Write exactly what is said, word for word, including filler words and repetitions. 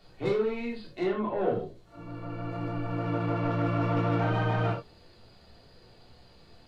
Halley's M O